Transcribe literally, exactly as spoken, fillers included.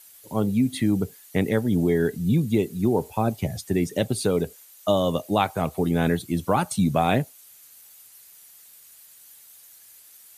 on YouTube and everywhere you get your podcast. Today's episode of Locked On forty-niners is brought to you by